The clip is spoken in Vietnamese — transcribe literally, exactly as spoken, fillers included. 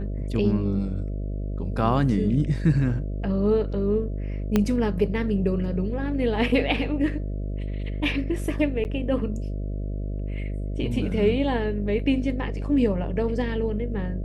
Chung Thì cũng có chứ nhỉ. ừ ừ nhìn chung là Việt Nam mình đồn là đúng lắm, nên là em em cứ em cứ xem mấy cái đồn. chị Chung chị là thấy là mấy tin trên mạng chị không hiểu là ở đâu ra luôn đấy mà